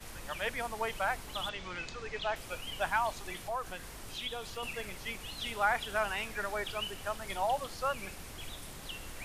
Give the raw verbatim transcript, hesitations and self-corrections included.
Or maybe on the way back from the honeymoon, or until they get back to the, the house or the apartment, she does something and she, she lashes out in anger in a way of something coming, and all of a sudden,